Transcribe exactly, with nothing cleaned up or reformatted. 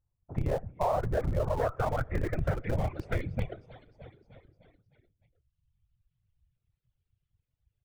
है और गर्मियों में बहुत कम आती है, लेकिन सर्दियों में हम इसका यूज नहीं करते।